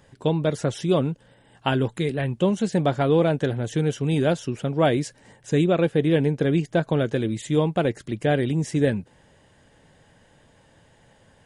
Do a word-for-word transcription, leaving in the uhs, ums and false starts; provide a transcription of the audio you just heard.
conversación a los que la entonces embajadora ante las Naciones Unidas, Susan Rice, se iba a referir en entrevistas con la televisión para explicar el incidente.